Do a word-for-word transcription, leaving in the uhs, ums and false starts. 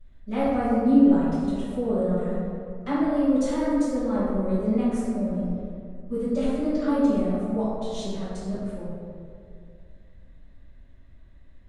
Led by the new light that had fallen on her, Emily returned to the library the next morning with a definite idea of what she had to look for.